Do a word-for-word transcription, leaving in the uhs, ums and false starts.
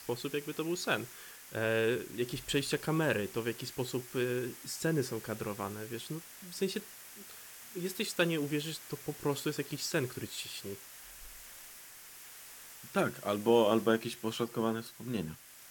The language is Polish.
sposób, jakby to był sen. E, jakieś przejścia kamery, to w jaki sposób e, sceny są kadrowane, wiesz, no w sensie jesteś w stanie uwierzyć, że to po prostu jest jakiś sen, który ci się śni. Tak, albo, albo jakieś poszatkowane wspomnienia.